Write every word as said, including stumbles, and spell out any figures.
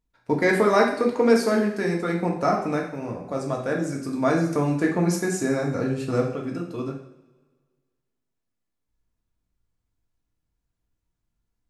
Porque foi lá que tudo começou, a gente entrou em contato, né, com, com as matérias e tudo mais, então não tem como esquecer, né? A gente leva pra vida toda.